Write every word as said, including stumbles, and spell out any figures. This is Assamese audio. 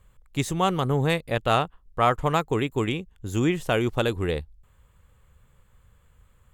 কিছুমান মানুহে এটা প্ৰাৰ্থনা কৰি কৰি জুইৰ চাৰিওফালে ঘূৰে।